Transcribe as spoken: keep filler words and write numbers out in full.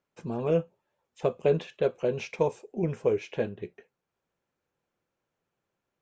Mangel verbrennt der Brennstoff unvollständig.